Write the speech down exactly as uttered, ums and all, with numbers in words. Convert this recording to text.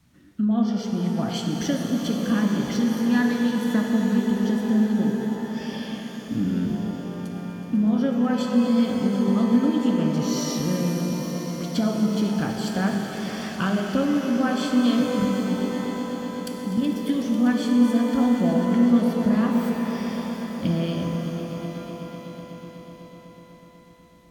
Możesz mieć właśnie przez uciekanie, przez zmianę miejsca pobytu, przez ten ruch. Może właśnie od ludzi będziesz chciał uciekać, tak? Ale to już właśnie jest już właśnie za tobą dużo spraw.